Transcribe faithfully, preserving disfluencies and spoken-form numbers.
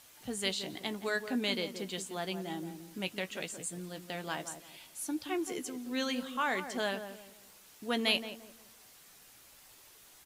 position, and we're committed to just letting them make their choices and live their lives. Sometimes it's really hard to, when they